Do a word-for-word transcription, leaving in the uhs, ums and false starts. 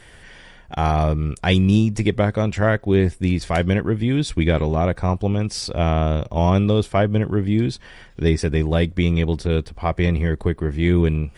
Um, I need to get back on track with these five-minute reviews. We got a lot of compliments uh, on those five-minute reviews. They said they like being able to, to pop in here, a quick review, and